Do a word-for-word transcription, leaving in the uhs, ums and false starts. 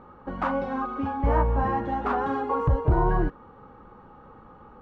Kaya pinapadala mo sa